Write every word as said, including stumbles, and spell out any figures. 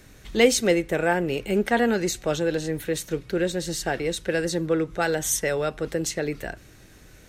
L'eix mediterrani encara no disposa de les infraestructures necessàries per a desenvolupar la seva potencialitat.